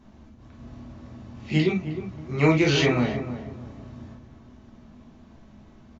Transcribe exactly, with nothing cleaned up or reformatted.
фильм неудержимые